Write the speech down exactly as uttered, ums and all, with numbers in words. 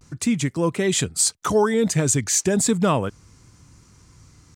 strategic locations. Corient has extensive knowledge.